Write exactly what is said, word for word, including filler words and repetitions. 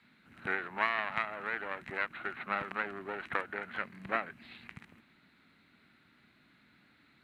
There's a mile-high radar gap, so it's not, maybe we better start doing something about it.